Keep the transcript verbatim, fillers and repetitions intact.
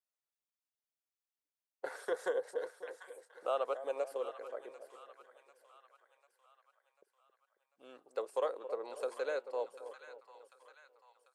لا انا باتمان نفسه ولا كانت عاجبني. مم. انت بتتفرج، انت بالمسلسلات طب